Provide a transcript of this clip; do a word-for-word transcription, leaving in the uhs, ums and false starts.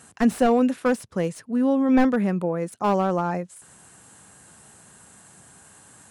And so in the first place, we will remember him, boys, all our lives.